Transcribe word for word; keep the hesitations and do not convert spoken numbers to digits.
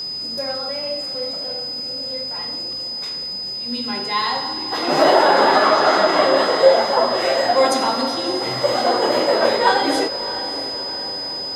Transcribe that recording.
Girl days with uh, your friends. You mean my dad? Or Tamaki?